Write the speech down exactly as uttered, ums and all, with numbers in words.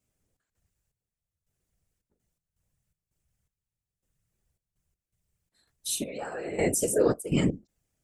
需要耶。其实我今天